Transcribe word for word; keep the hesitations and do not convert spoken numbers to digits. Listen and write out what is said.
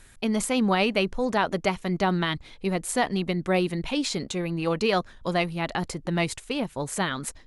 In the same way, they pulled out the deaf and dumb man, who had certainly been brave and patient during the ordeal, although he had uttered the most fearful sounds.